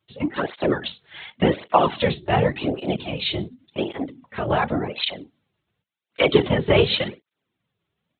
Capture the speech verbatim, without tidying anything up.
and customers. This fosters better communication and collaboration. Digitization.